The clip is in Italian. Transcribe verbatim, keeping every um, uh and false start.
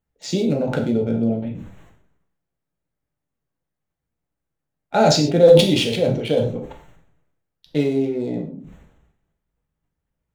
Sì, non ho capito, perdonami. Ah, si interagisce, certo, certo. Ehm